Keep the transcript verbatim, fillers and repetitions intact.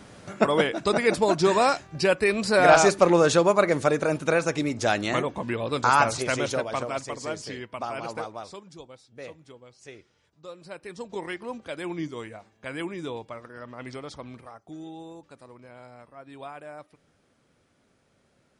Però bé, tot i que ets molt jove, ja tens... Uh... Gràcies per lo de jove, perquè em faré trenta-tres d'aquí mig any, eh? Bueno, com jo, doncs ah, estàs, sí, estem, sí, estem, jove, per tant, sí, per tant, sí, sí, sí. Per val, tant, val, val, val. Som joves, bé, som joves. Sí. Doncs uh, tens un currículum que déu-n'hi-do ja, que déu-n'hi-do, per emissores com RAC u, Catalunya Ràdio, Ara...